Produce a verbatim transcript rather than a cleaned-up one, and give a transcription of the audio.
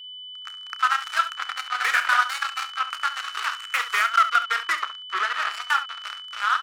Mira, el teatro Atlas del Pico, ¿tú la ves? ¿No?